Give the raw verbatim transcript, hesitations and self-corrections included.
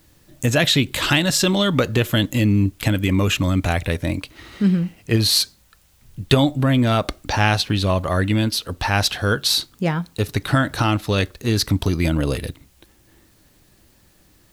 is actually kind of similar, but different in kind of the emotional impact, I think, mm-hmm. is don't bring up past resolved arguments or past hurts yeah. if the current conflict is completely unrelated.